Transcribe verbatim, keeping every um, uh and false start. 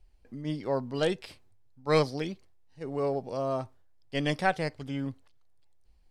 me or Blake Brosley will uh, get in contact with you